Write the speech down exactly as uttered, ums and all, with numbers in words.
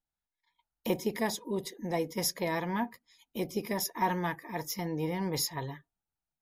Etikaz huts daitezke armak, etikaz armak hartzen diren bezala.